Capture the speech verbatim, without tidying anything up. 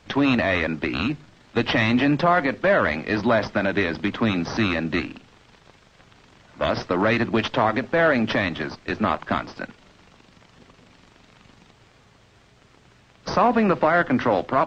Between A and B, the change in target bearing is less than it is between C and D. Thus, the rate at which target bearing changes is not constant. Solving the fire control problem